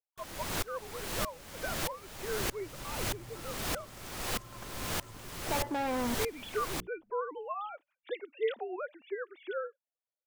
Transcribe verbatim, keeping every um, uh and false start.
Batman. Baby Sherman says burn him alive. Take a gamble, like a share for sure.